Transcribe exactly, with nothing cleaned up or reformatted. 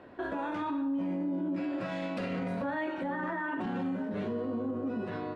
from you.